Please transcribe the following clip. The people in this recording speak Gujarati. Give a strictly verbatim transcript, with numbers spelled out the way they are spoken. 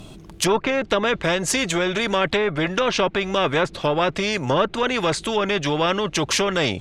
જો કે તમે ફેન્સી જ્વેલરી માટે વિન્ડો શોપિંગમાં વ્યસ્ત હોવાથી મહત્વની વસ્તુઓને જોવાનું ચૂકશો નહીં.